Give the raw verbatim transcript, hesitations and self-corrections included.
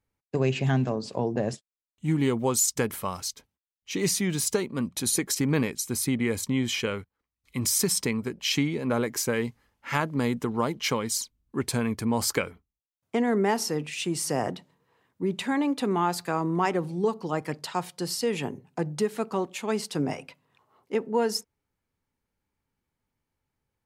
the way she handles all this. Yulia was steadfast. She issued a statement to sixty minutes, the C B S News show, insisting that she and Alexei had made the right choice returning to Moscow. In her message, she said, returning to Moscow might have looked like a tough decision, a difficult choice to make. It was